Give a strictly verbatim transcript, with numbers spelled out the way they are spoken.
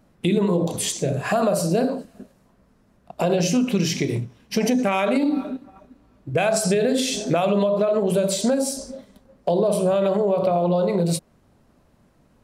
ilm o'qitishda hammasida ana shu turish kerak. Shuning uchun ta'lim dars berish, ma'lumotlarni uzatish emas, Alloh subhanahu va taoloning